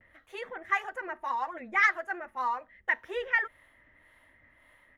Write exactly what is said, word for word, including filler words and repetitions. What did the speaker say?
ที่คนไข้เขาจะมาฟ้องหรือญาติเขาจะมาฟ้องแต่พี่แค่